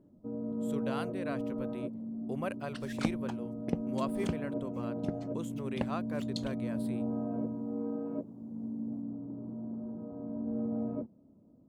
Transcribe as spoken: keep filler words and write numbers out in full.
Sudan ਦੇ ਰਾਸ਼ਟਰਪਤੀ ਉਮਰ ਅਲ ਬਸ਼ੀਰ ਵੱਲੋਂ ਮੁਆਫ਼ੀ ਮਿਲਣ ਤੋਂ ਬਾਅਦ ਉਸ ਨੂੰ ਰਿਹਾਅ ਕਰ ਦਿੱਤਾ ਗਿਆ ਸੀ।